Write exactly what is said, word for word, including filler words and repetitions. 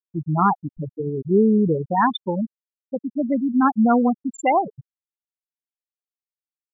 is not because they were rude or bashful, but because they did not know what to say.